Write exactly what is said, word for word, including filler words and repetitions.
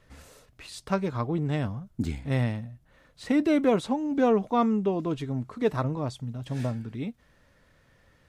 비슷하게 가고 있네요. 예. 예. 세대별, 성별 호감도도 지금 크게 다른 것 같습니다. 정당들이.